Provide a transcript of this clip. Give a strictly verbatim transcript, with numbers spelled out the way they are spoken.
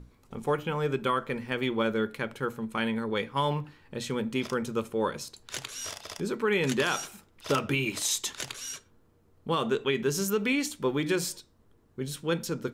Unfortunately, the dark and heavy weather kept her from finding her way home as she went deeper into the forest. These are pretty in-depth. The Beast. Well, th wait, this is the Beast? But we just, we just went to the